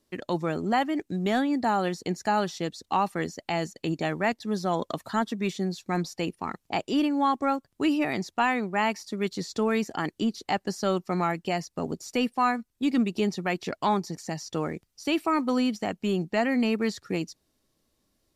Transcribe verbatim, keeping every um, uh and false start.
over eleven million dollars in scholarships offers as a direct result of contributions from State Farm. At Eating While Broke, we hear inspiring rags to riches stories on each episode from our guests, but with State Farm, you can begin to write your own success story. State Farm believes that being better neighbors creates